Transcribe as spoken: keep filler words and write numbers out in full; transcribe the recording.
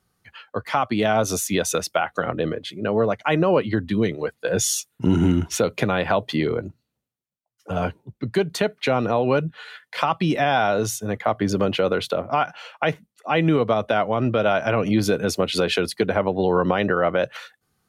or copy as a C S S background image. You know, we're like, I know what you're doing with this. Mm-hmm. So can I help you? And uh, a good tip, John Elwood, copy as, and it copies a bunch of other stuff. I, I, I knew about that one, but I, I don't use it as much as I should. It's good to have a little reminder of it.